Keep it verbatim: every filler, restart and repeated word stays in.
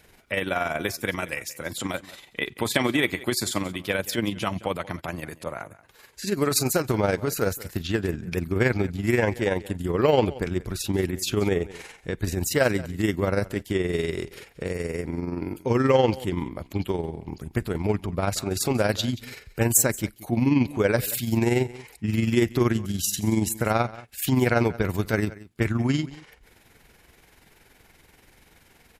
è la, l'estrema destra. Insomma, eh, possiamo dire che queste sono dichiarazioni già un po' da campagna elettorale. Sì, sì, quello senz'altro, ma questa è la strategia del, del governo, di dire anche, anche di Hollande per le prossime elezioni eh, presidenziali, di dire guardate che eh, Hollande, che appunto, ripeto, è molto basso nei sondaggi, pensa che comunque alla fine gli elettori di sinistra finiranno per votare per lui,